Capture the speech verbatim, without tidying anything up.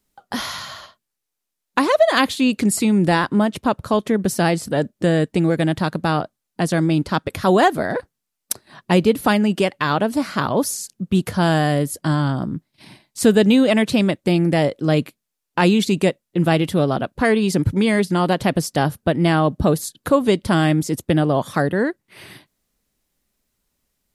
I haven't actually consumed that much pop culture besides the, the thing we're going to talk about as our main topic. However, I did finally get out of the house because, um, so the new entertainment thing that like, I usually get invited to a lot of parties and premieres and all that type of stuff. But now post-COVID times, it's been a little harder.